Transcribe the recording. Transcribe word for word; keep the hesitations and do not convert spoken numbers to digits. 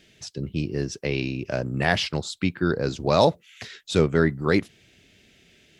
and he is a, a national speaker as well. So very grateful